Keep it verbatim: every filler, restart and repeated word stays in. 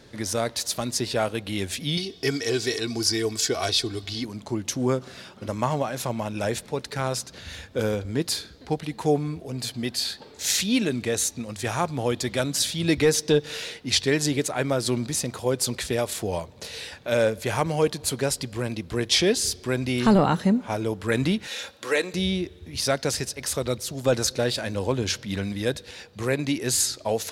gesagt, zwanzig Jahre G F I im L W L-Museum für Archäologie und Kultur. Und dann machen wir einfach mal einen Live-Podcast äh, mit Publikum und mit vielen Gästen. Und wir haben heute ganz viele Gäste. Ich stelle sie jetzt einmal so ein bisschen kreuz und quer vor. Äh, wir haben heute zu Gast die Brandy Bridges. Brandy, hallo Achim. Hallo Brandy. Brandy, ich sage das jetzt extra dazu, weil das gleich eine Rolle spielen wird. Brandy ist auf